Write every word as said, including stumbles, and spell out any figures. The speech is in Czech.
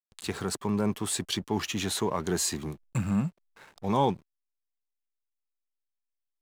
těch respondentů si připouští, že jsou agresivní. Mm-hmm. Ono